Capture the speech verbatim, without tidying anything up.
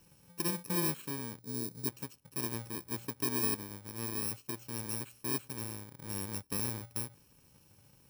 Tranquilo, assim, do que, tipo, por exemplo, os superiores, entendeu? Eu acho que eu tinha mais força na, na, na perna, tá?